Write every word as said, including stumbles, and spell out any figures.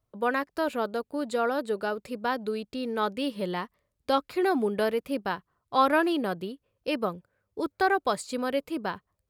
ବଣାକ୍ତ ହ୍ରଦକୁ ଜଳ ଯୋଗାଉଥିବା ଦୁଇଟି ନଦୀ ହେଲା ଦକ୍ଷିଣ ମୁଣ୍ଡରେ ଥିବା ଅରଣି ନଦୀ ଏବଂ ଉତ୍ତର ପଶ୍ଚିମରେ ଥିବା